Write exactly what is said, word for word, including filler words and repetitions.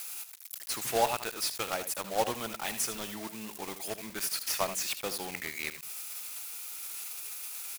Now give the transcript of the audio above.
Zuvor hatte es bereits Ermordungen einzelner Juden oder Gruppen bis zu zwanzig Personen gegeben.